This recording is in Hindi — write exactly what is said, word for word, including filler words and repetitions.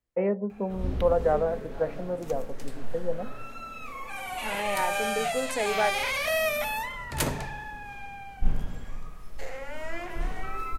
शायद तुम थोड़ा ज़्यादा डिप्रेशन में भी जा सकती थी, सही है ना? हाँ यार तुम बिल्कुल सही बात